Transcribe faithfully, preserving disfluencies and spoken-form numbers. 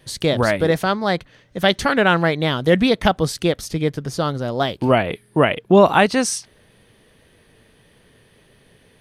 skips. Right. But if I'm like, if I turn it on right now, there'd be a couple skips to get to the songs I like. Right, right. Well, I just...